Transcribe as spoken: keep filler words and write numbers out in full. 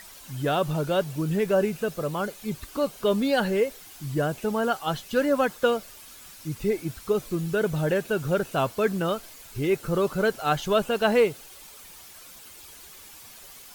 या भागात गुन्हेगारीचं प्रमाण इतकं कमी आहे याचं मला आश्चर्य वाटतं. इथे इतकं सुंदर भाड्याचं घर सापडणं हे खरोखरच आश्वासक आहे.